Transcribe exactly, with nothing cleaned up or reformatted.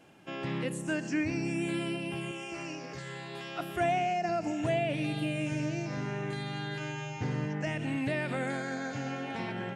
It's the dream, afraid of waking, that never